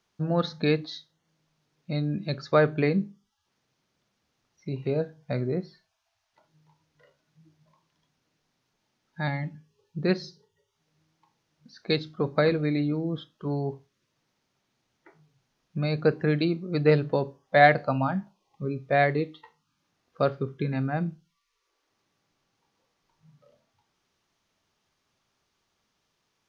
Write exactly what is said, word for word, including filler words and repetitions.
one more sketch in X Y plane. See here, like this, and this sketch profile will use to make a three D with the help of pad command. We'll pad it for fifteen millimeters.